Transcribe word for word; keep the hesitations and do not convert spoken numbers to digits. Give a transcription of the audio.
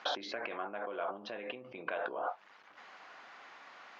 Sisak emandako laguntzarekin finkatua.